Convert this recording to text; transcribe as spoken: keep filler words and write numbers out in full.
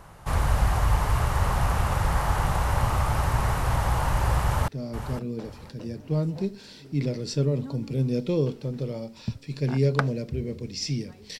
Está a cargo de la Fiscalía actuante y la reserva nos comprende a todos, tanto la Fiscalía como la propia policía.